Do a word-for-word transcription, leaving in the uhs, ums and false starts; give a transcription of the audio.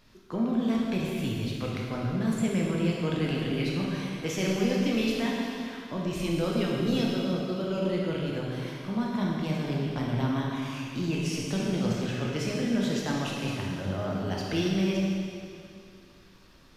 ¿Cómo la percibes? Porque cuando uno hace memoria corre el riesgo de ser muy optimista o diciendo, oh Dios mío, todo, todo lo recorrido. ¿Cómo ha cambiado el panorama y el sector de negocios? Porque siempre nos estamos quejando, ¿no? Las pymes,